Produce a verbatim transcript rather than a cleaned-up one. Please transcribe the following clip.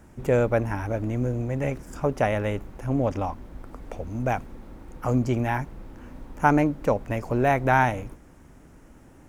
เจอปัญหาแบบนี้มึงไม่ได้เข้าใจอะไรทั้งหมดหรอกผมแบบเอาจริงๆนะถ้าแม่งจบในคนแรกได้